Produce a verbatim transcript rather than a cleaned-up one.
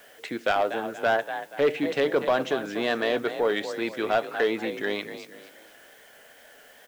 two thousands that, hey, if you take a bunch of Z M A before you sleep, you'll have crazy dreams.